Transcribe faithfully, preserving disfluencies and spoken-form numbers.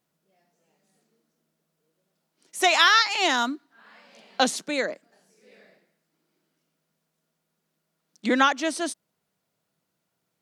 Say, I am, I am a, spirit. a spirit. You're not just a